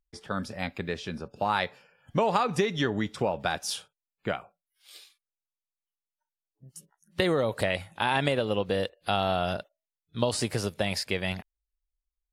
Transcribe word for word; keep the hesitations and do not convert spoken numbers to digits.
Terms and conditions apply. Mo, how did your Week twelve bets go? They were okay. I made a little bit, uh, mostly because of Thanksgiving.